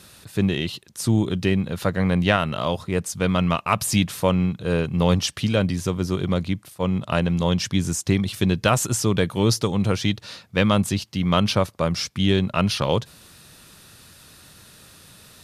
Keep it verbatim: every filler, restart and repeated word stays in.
finde ich, zu den äh, vergangenen Jahren. Auch jetzt, wenn man mal absieht von äh, neuen Spielern, die es sowieso immer gibt, von einem neuen Spielsystem. Ich finde, das ist so der größte Unterschied, wenn man sich die Mannschaft beim Spielen anschaut.